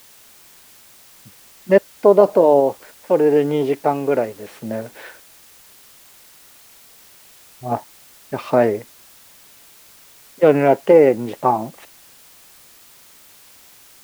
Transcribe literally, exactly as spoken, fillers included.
ネットだと、それでにじかんぐらいですね。あ、はい。夜になってにじかん。